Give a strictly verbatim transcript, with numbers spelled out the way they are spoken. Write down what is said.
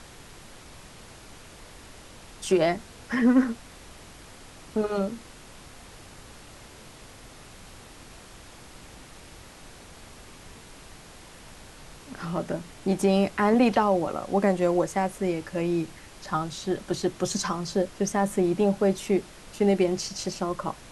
绝。嗯，好的，已经安利到我了，我感觉我下次也可以尝试，不是不是尝试，就下次一定会去去那边吃吃烧烤。